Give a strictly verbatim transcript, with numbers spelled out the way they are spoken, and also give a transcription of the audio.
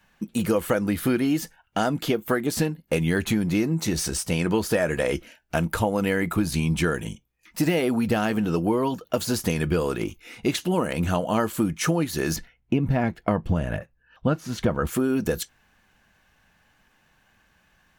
Eco-friendly foodies, I'm Kip Ferguson, and you're tuned in to Sustainable Saturday on Culinary Cuisine Journey. Today, we dive into the world of sustainability, exploring how our food choices impact our planet. Let's discover food that's